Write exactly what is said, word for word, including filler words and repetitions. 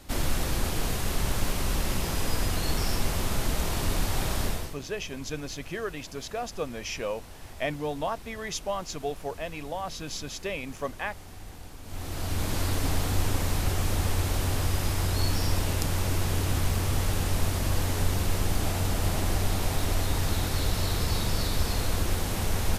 Positions in the securities discussed on this show and will not be responsible for any losses sustained from act.